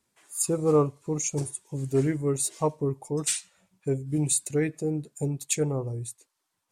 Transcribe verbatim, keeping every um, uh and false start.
Several portions of the river's upper course have been straightened and channelized.